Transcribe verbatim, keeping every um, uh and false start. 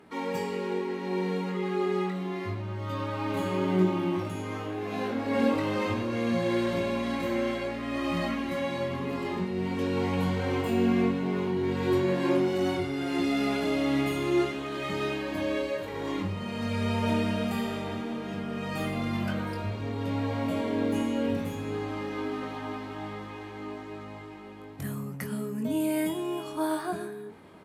豆蔻年华，